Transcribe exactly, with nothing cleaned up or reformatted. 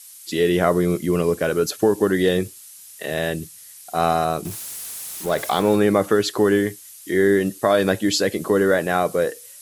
sixty eighty, however you, you want to look at it, but it's a four quarter game. And um, like I'm only in my first quarter. You're in, probably in like your second quarter right now, but